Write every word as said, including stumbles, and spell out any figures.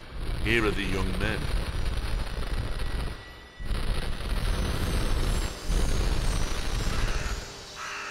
Here are the young men.